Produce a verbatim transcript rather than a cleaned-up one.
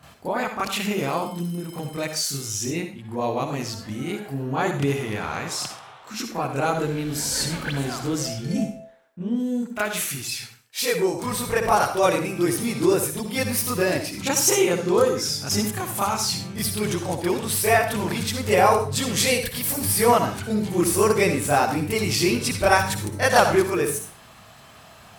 Qual é a parte real do número complexo z igual a mais b com a e b reais, cujo quadrado é menos cinco mais doze i? Hum, tá difícil. Chegou o curso preparatório em dois mil e doze do Guia do Estudante. Já sei, é dois. Assim fica fácil. Estude o conteúdo certo no ritmo ideal, de um jeito que funciona. Um curso organizado, inteligente e prático. É W Coleção.